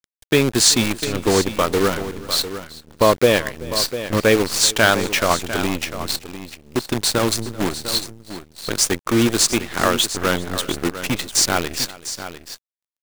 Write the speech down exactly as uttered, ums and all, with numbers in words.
being deceived and avoided by the Romans, barbarians, not able to stand the charge of the legions, hid themselves in the woods, whence they grievously harassed the Romans with repeated sallies.